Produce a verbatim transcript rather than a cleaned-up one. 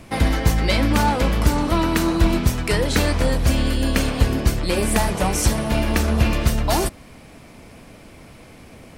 Mets-moi au courant que je devine les intentions.